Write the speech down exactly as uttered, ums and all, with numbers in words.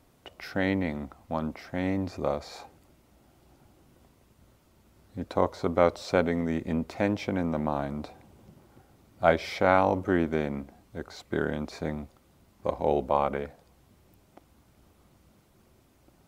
training, one trains thus. He talks about setting the intention in the mind. I shall breathe in, experiencing the whole body.